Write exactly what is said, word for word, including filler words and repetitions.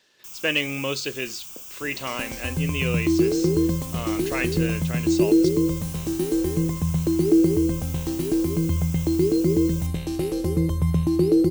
spending most of his free time and in the Oasis, um, trying to trying to solve this.